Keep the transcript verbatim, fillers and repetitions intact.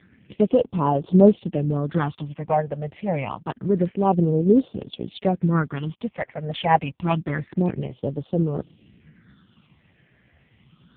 The footpaths, most of them well-dressed as regarded the material, but with a slovenly looseness which struck Margaret as different from the shabby, threadbare smartness of the similar